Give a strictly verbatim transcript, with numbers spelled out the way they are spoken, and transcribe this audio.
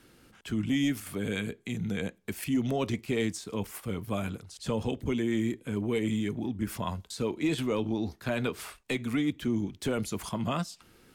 to live uh, in uh, a few more decades of uh, violence. So hopefully a way will be found. So Israel will kind of agree to terms of Hamas,